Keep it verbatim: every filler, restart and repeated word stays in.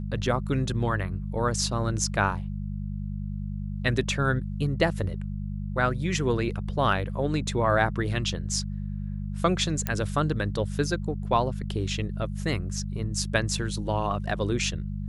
a jocund morning, or a sullen sky. And the term indefinite, while usually applied only to our apprehensions, functions as a fundamental physical qualification of things in Spencer's law of evolution,